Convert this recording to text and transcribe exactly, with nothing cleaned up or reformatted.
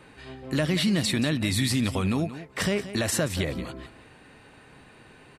La Régie nationale des usines Renault crée la SAVIEM,